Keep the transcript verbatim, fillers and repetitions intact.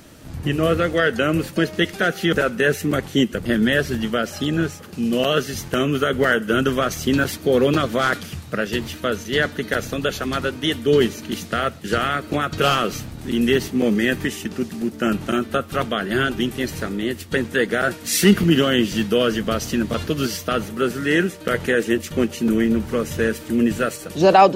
E nós aguardamos com expectativa da décima quinta remessa de vacinas. Nós estamos aguardando vacinas Coronavac para a gente fazer a aplicação da chamada D dois, que está já com atraso. E nesse momento o Instituto Butantan está trabalhando intensamente para entregar cinco milhões de doses de vacina para todos os estados brasileiros, para que a gente continue no processo de imunização. Geraldo